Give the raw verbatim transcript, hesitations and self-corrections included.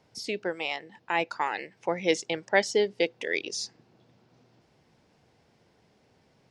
Superman icon for his impressive victories.